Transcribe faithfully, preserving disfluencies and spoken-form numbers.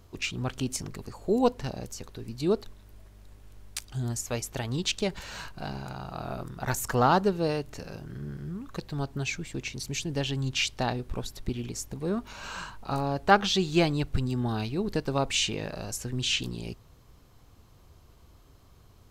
очень маркетинговый ход, те, кто ведет свои странички, раскладывает. Ну, к этому отношусь очень смешно, даже не читаю, просто перелистываю. Также я не понимаю вот это вообще совмещение